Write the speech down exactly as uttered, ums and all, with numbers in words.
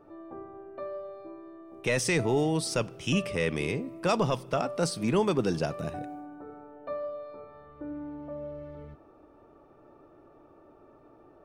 कैसे हो, सब ठीक है में कब हफ्ता तस्वीरों में बदल जाता है।